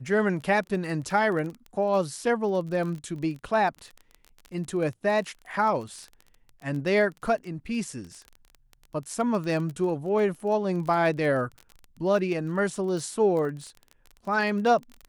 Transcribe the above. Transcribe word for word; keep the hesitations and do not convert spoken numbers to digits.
German captain and tyrant caused several of them to be clapped into a thatched house and there cut in pieces. But some of them, to avoid falling by their bloody and merciless swords, climbed up